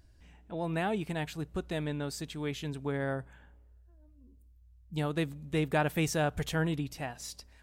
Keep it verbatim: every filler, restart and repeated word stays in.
And well, now you can actually put them in those situations where, you know, they've they've got to face a paternity test.